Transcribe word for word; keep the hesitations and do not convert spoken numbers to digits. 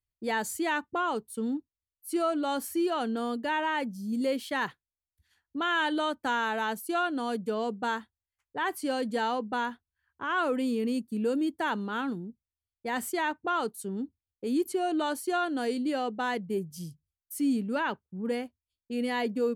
Yà sí apá ọ̀tún tí ó lọ sí ọ̀nà gáráàjì Iléṣà. Máa lọ tààrà sí ọ̀nà ọjà Ọba. Láti ọjà Ọba, a ó rin ìrìn kìlómítà márùn-ún. Yà sí apá ọ̀tún èyí tí ó lọ sí ọ̀nà ilé Ọba Dèjì ti ìlú Àkúrẹ́. Ìrìn àjò